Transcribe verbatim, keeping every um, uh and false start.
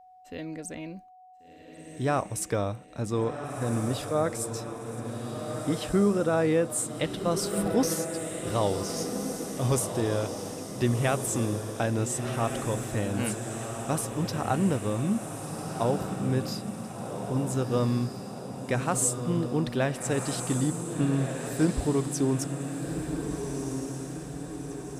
Film gesehen? Ja, Oscar. Also, wenn du mich fragst, ich höre da jetzt etwas Frust raus aus der, dem Herzen eines Hardcore-Fans, mhm. was unter anderem auch mit unserem gehassten und gleichzeitig geliebten Filmproduktions-